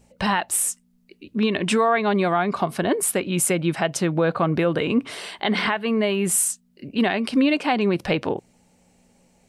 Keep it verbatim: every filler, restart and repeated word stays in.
perhaps, you know, drawing on your own confidence that you said you've had to work on building and having these, you know, and communicating with people?